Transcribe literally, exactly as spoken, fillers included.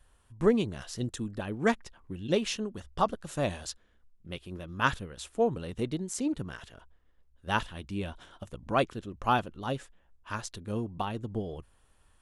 bringing us into direct relation with public affairs, making them matter as formerly they didn't seem to matter. That idea of the bright little private life has to go by the board.